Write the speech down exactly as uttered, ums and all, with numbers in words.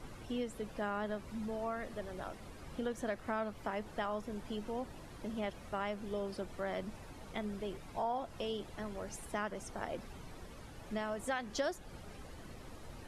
He is the God of more than enough. He looks at a crowd of five thousand people, and he had five loaves of bread, and they all ate and were satisfied. Now, it's not just